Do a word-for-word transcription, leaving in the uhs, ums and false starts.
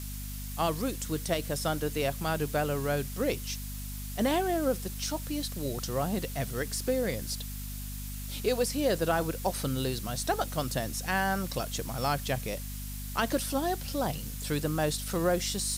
Our route would take us under the Ahmadu Bello Road Bridge, an area of the choppiest water I had ever experienced. It was here that I would often lose my stomach contents and clutch at my life jacket. I could fly a plane through the most ferocious